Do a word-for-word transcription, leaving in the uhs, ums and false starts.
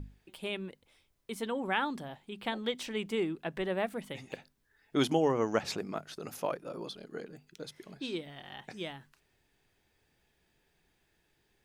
Him is an all-rounder. He can literally do a bit of everything. Yeah. It was more of a wrestling match than a fight, though, wasn't it, really? Let's be honest. Yeah, yeah.